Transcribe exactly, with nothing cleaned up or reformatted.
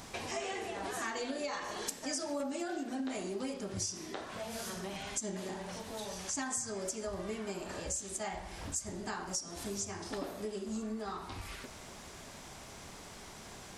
哈利路亚！就是我没有你们每一位都不行，真的。上次我记得我妹妹也是在晨祷的时候分享过那个音哦。